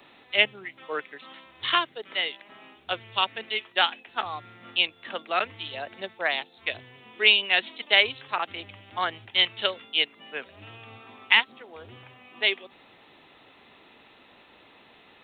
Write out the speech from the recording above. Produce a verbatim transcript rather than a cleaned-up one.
Emery workers. Papa Newt of Papa Newt dot com in Columbia, Nebraska, bringing us today's topic on mental influence. Afterwards, they will